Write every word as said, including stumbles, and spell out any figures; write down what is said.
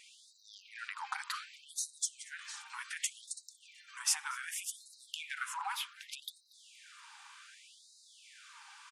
En concreto, no hay techo, no hay senda de decir, ¿de reformas?